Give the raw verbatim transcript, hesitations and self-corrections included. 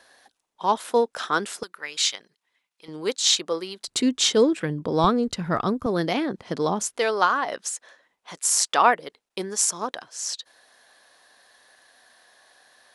awful conflagration in which she believed two children belonging to her uncle and aunt had lost their lives, had started in the sawdust.